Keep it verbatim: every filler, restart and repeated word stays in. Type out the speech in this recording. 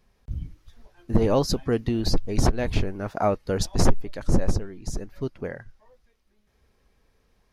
They also produce a selection of outdoor specific accessories and footwear.